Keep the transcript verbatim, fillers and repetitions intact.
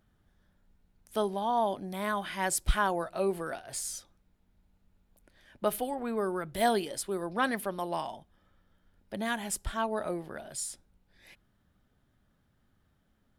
The law now has power over us. Before we were rebellious, we were running from the law, but now it has power over us.